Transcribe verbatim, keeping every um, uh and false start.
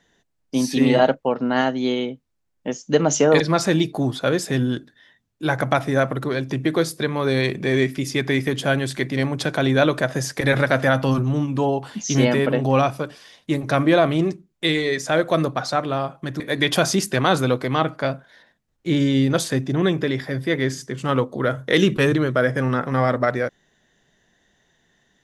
Sí, intimidar por nadie. Es es demasiado. más el I Q, ¿sabes? El, la capacidad, porque el típico extremo de, de diecisiete, dieciocho años que tiene mucha calidad, lo que hace es querer regatear a todo el mundo y meter un Siempre. golazo. Y en cambio, Lamine eh, sabe cuándo pasarla. mete- De hecho, asiste más de lo que marca. Y no sé, tiene una inteligencia que es, es una locura. Él y Pedri me parecen una, una barbaridad.